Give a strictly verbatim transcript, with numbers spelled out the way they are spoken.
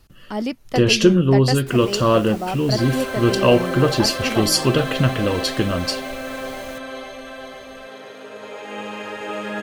Der stimmlose glottale Plosiv wird auch Glottisverschluss oder Knacklaut genannt.